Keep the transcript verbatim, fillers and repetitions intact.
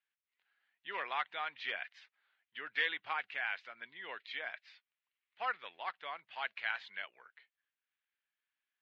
You are Locked On Jets, your daily podcast on the New York Jets, part of the Locked On Podcast Network.